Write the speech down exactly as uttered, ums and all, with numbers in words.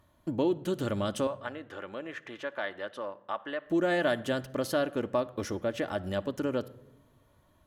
बौध्द धर्माचो आनी धर्मनिश्ठेच्या कायद्याचो आपल्या पुराय राज्यांत प्रसार करपाक अशोकाचें आज्ञापत्र रच